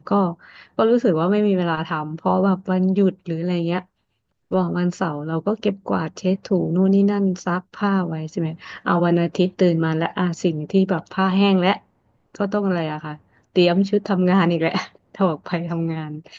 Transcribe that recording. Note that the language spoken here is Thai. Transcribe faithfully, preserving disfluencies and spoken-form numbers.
ก็ก็รู้สึกว่าไม่มีเวลาทำเพราะแบบวันหยุดหรืออะไรเงี้ยบอกวันเสาร์เราก็เก็บกวาดเช็ดถูนู่นนี่นั่นซักผ้าไว้ใช่ไหมเอาวันอาทิตย์ตื่นมาแล้วอ่ะสิ่งที่แบบผ้าแห้งแล้วก็ต้องอะไรอะค่ะเตรียมชุดทำงานอีกแหละถ้าออกไปทำงาน